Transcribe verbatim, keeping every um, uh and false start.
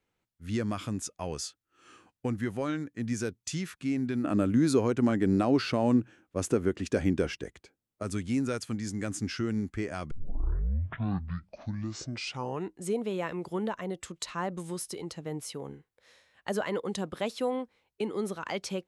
Wir machen's aus. Und wir wollen in dieser tiefgehenden Analyse heute mal genau schauen, was da wirklich dahinter steckt. Also jenseits von diesen ganzen schönen P R. Die Kulissen schauen, sehen wir ja im Grunde eine total bewusste Intervention. Also eine Unterbrechung in unserer alltäglichen